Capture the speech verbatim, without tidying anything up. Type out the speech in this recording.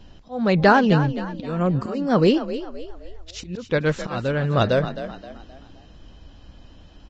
"Oh, my darling, you're not going away?" She looked at her father and mother.